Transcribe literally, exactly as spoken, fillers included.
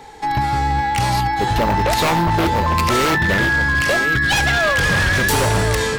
Cerchiamo di zombie, ok, bene, ok.